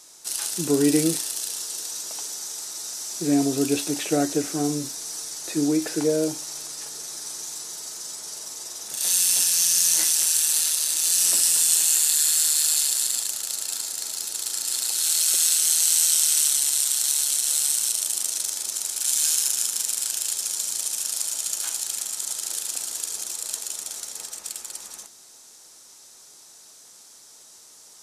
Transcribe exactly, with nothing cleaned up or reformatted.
breeding. These animals were just extracted from two weeks ago.